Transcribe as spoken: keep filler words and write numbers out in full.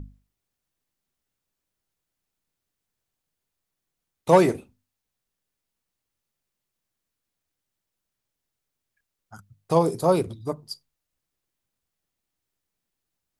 طاير. طاير طاير بالظبط.